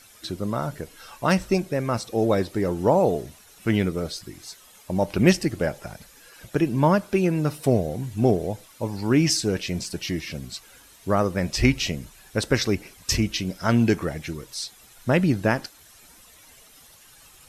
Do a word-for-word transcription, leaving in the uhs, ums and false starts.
to the market. I think there must always be a role for universities. I'm optimistic about that. But it might be in the form more of research institutions rather than teaching, especially teaching undergraduates. Maybe that